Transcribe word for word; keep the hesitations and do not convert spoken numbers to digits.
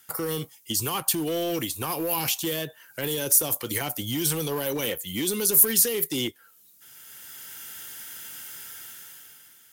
room. He's not too old. He's not washed yet, or any of that stuff, but you have to use him in the right way. If you use him as a free safety,